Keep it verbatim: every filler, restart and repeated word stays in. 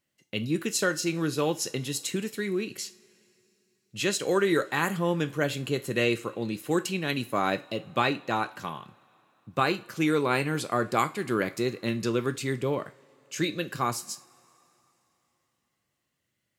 And you could start seeing results in just two to three weeks. Just order your at-home impression kit today for only fourteen ninety-five at Byte dot com. Byte clear liners are doctor-directed and delivered to your door. Treatment costs